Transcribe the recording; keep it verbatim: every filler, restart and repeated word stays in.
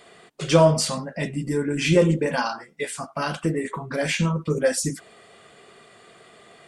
Johnson è di ideologia liberale e fa parte del Congressional Progressive Caucus.